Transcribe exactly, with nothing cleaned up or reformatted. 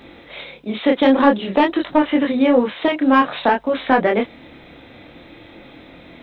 Il se tiendra du vingt-trois février au cinq mars à Cossa d'Alès.